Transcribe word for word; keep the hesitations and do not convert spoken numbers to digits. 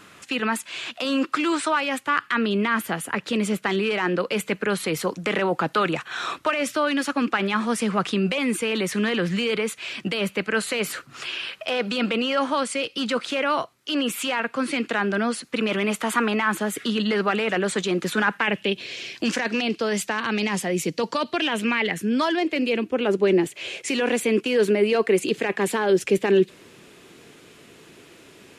firmas e incluso hay hasta amenazas a quienes están liderando este proceso de revocatoria. Por esto hoy nos acompaña José Joaquín Vence, él es uno de los líderes de este proceso. Eh, bienvenido, José, y yo quiero iniciar concentrándonos primero en estas amenazas y les voy a leer a los oyentes una parte, un fragmento de esta amenaza. Dice: tocó por las malas, no lo entendieron por las buenas. Si los resentidos, mediocres y fracasados que están al